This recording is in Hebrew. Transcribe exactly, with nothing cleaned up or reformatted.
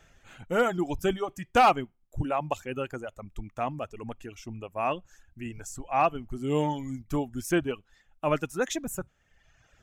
אני רוצה להיות איתה, וכולם בחדר כזה, אתה מטומטם ואתה לא מכיר שום דבר, והיא נשואה, והם כזה, טוב, בסדר. אבל אתה צודק שבסט...